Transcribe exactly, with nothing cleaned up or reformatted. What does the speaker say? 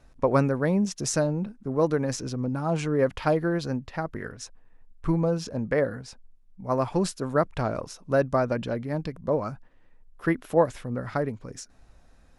But when the rains descend, the wilderness is a menagerie of tigers and tapirs, pumas and bears, while a host of reptiles, led by the gigantic boa, creep forth from their hiding place.